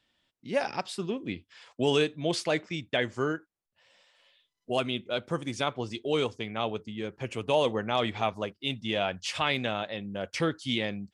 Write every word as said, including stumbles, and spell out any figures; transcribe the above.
Yeah, absolutely. Will it most likely divert? Well, I mean, a perfect example is the oil thing now with the uh, petrodollar, where now you have like India and China and uh, Turkey and